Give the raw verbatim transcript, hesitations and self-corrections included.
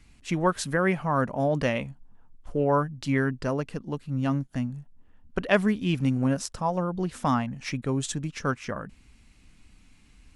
She works very hard all day, poor, dear, delicate-looking young thing, but every evening when it's tolerably fine she goes to the churchyard.